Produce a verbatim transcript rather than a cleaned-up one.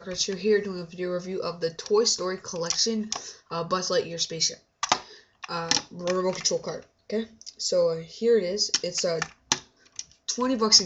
Here, here doing a video review of the Toy Story collection, uh, Buzz Lightyear spaceship, uh, remote control cart. Okay, so uh, here it is. It's uh, twenty bucks.